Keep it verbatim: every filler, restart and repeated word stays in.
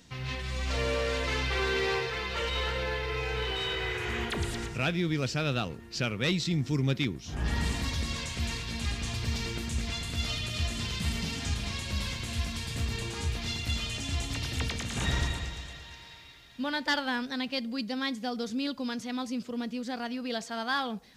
Ràdio Vilassar de Dalt. Serveis informatius. Bona tarda. En aquest vuit de maig del dos mil comencem els informatius a Ràdio Vilassar de Dalt.